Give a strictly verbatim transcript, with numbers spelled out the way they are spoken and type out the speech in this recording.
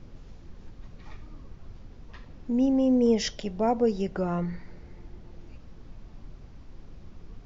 мимимишки баба яга